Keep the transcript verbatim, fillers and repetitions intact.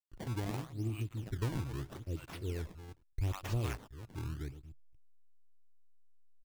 Ja, wenn ich mich nicht bewerben will, als äh, Part zwei.